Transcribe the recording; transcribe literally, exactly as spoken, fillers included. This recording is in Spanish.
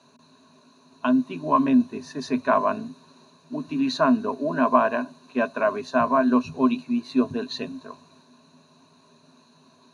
Antiguamente se secaban utilizando una vara que atravesaba los orificios del centro.